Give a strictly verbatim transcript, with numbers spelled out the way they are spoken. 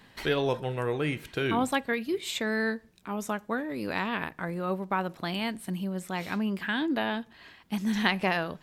fell up on her leaf, too. I was like, are you sure? I was like, where are you at? Are you over by the plants? And he was like, I mean, kind of. And then I go,